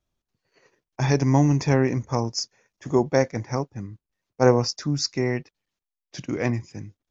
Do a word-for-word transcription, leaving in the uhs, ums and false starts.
I had a momentary impulse to go back and help him, but I was too scared to do anything.